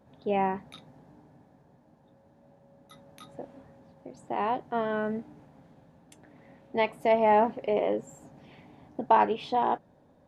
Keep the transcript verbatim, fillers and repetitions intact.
Yeah. So there's that. Um, next I have is The Body Shop